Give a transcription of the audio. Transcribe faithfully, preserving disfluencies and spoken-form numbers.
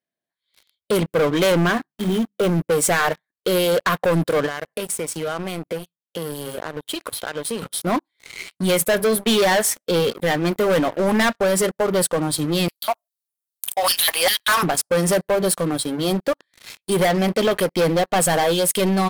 el problema y empezar eh, a controlar excesivamente eh, a los chicos, a los hijos, ¿no? Y estas dos vías, eh, realmente, bueno, una puede ser por desconocimiento, o en realidad ambas pueden ser por desconocimiento, y realmente lo que tiende a pasar ahí es que no